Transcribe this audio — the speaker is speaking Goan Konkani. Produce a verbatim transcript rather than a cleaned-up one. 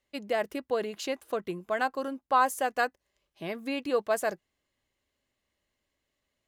विद्यार्थी परिक्षेंत फटिंगपणां करून पास जातात हें वीट येवपासारकें.